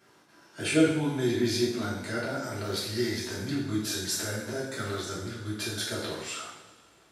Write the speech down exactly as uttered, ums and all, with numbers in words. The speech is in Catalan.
Això és molt més visible encara en les lleis de mil vuit-cents trenta que en les de mil vuit-cents catorze.